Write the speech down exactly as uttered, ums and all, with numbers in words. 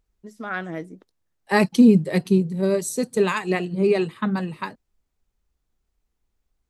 نسمع عنها دي. اكيد اكيد، هو الست العاقله اللي هي الحمل الحق